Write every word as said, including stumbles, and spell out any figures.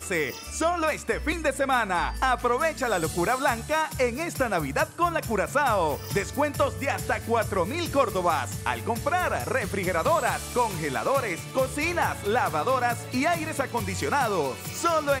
Solo este fin de semana. Aprovecha la locura blanca en esta Navidad con la Curazao. Descuentos de hasta cuatro mil córdobas al comprar refrigeradoras, congeladores, cocinas, lavadoras y aires acondicionados. Solo en